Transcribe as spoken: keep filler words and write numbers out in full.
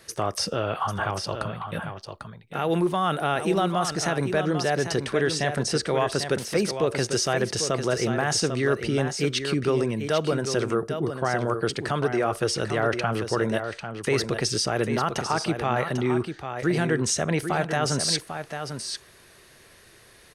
thoughts uh, on how it's all coming uh, together. How it's all coming together. Uh, we'll move on. Uh, Elon Musk on. is having uh, bedrooms added to Twitter's San Francisco office, but Facebook has decided to sublet a massive European H Q building in Dublin instead of requiring workers to come to the office. Uh, the Irish Times reporting that Facebook has decided not to occupy a new three hundred seventy-five thousand